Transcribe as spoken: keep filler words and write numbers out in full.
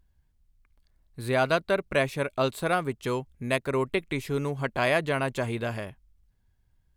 ਜ਼ਿਆਦਾਤਰ ਪ੍ਰੈਸ਼ਰ ਅਲਸਰਾਂ ਵਿੱਚੋਂ necrotic tissue ਨੂੰ ਹਟਾਇਆ ਜਾਣਾ ਚਾਹੀਦਾ ਹੈ।